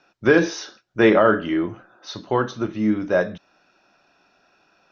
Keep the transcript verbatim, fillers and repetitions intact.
This, they argue, supports the view that